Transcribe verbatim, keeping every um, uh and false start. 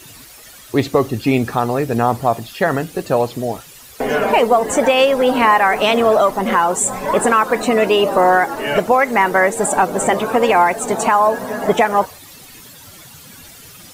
We spoke to Gene Connolly, the nonprofit's chairman, to tell us more. Okay, well, today we had our annual open house. It's an opportunity for the board members of the Center for the Arts to tell the general